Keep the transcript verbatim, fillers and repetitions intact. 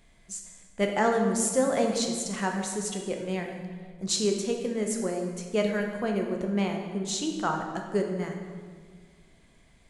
that Ellen was still anxious to have her sister get married, and she had taken this way to get her acquainted with a man whom she thought a good man.